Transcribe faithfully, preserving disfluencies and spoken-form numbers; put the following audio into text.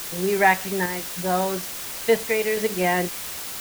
We recognize those fifth graders again